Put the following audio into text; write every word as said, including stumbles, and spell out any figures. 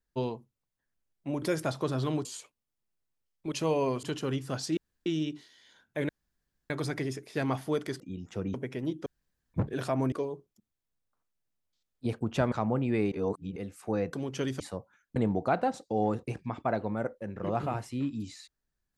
o muchas de estas cosas, ¿no? Mucho, mucho, mucho chorizo así. Y hay una, una cosa que se, que se llama fuet, que es Y el chorizo. pequeñito, el jamónico, Y escuchame, jamón y, be- o- y el fuet, como un chorizo. ¿en bocatas o es más para comer en rodajas así y s-